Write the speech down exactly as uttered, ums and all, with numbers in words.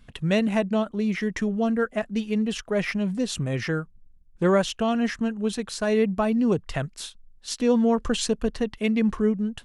But men had not leisure to wonder at the indiscretion of this measure. Their astonishment was excited by new attempts, still more precipitate and imprudent.